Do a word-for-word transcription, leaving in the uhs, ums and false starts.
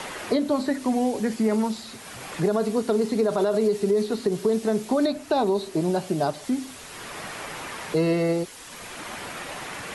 Entonces, como decíamos, Gramático establece que la palabra y el silencio se encuentran conectados en una sinapsis, eh,